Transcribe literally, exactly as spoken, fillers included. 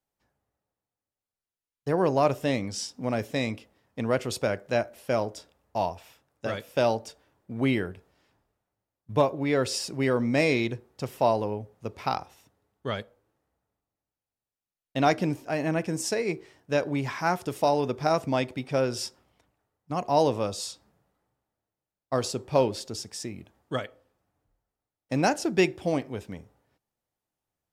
there were a lot of things when I think in retrospect that felt off, that right. felt weird. But we are we are made to follow the path. Right. And I can and I can say that we have to follow the path, Mike, because not all of us are supposed to succeed. Right. And that's a big point with me.